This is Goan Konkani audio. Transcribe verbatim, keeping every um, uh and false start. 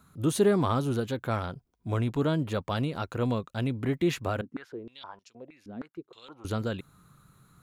दुसऱ्या म्हाझुजाच्या काळांत, मणिपुरांत जपानी आक्रमक आनी ब्रिटीश भारतीय सैन्य हांचेमदीं जायतीं खर झुजां जालीं.